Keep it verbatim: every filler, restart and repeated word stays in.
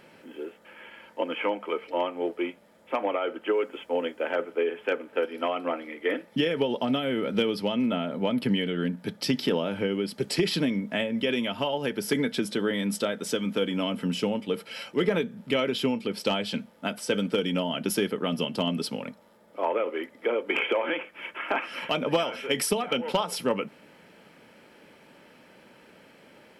users on the Shorncliffe line will be somewhat overjoyed this morning to have their seven thirty-nine running again. Yeah, well, I know there was one uh, one commuter in particular who was petitioning and getting a whole heap of signatures to reinstate the seven thirty-nine from Shorncliffe. We're going to go to Shorncliffe Station at seven thirty-nine to see if it runs on time this morning. Oh, that'll be that'll be exciting. I know, well, excitement plus, Robert.